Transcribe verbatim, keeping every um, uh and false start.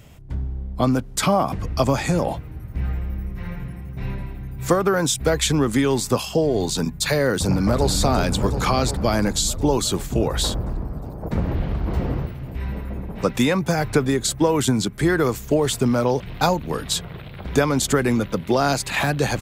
on the top of a hill. Further inspection reveals the holes and tears in the metal sides were caused by an explosive force. But the impact of the explosions appear to have forced the metal outwards, demonstrating that the blast had to have